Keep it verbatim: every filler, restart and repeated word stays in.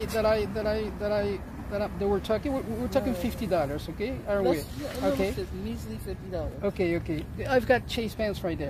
That I that I that I that, I, that we're talking we're, we're talking fifty dollars, okay? Are we? Yeah, okay. Measly fifty dollars. Okay, okay. I've got Chase pants right there.